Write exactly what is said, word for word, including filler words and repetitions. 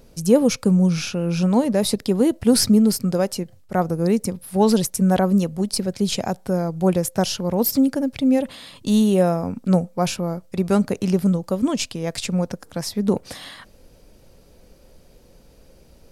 с девушкой, муж с женой, да, все-таки вы плюс-минус, ну давайте правда говорите, в возрасте наравне будете, в отличие от более старшего родственника, например, и, ну, вашего ребенка или внука, внучки, я к чему это как раз веду.